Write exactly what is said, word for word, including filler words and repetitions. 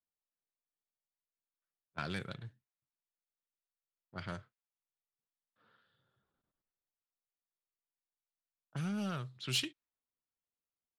Dale, dale. Ajá. Ah, sushi.